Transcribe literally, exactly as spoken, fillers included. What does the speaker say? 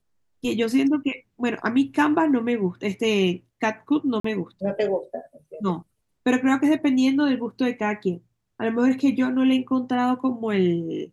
que yo siento que, bueno, a mí Canva no me gusta, este CapCut no me gusta, No te gusta. Entiendo. no, pero creo que es dependiendo del gusto de cada quien. A lo mejor es que yo no le he encontrado como el,